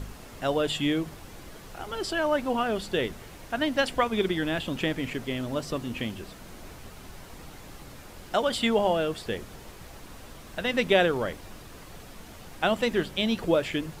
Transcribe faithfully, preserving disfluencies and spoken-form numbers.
L S U. I'm going to say I like Ohio State. I think that's probably going to be your national championship game unless something changes. L S U, Ohio State. I think they got it right. I don't think there's any question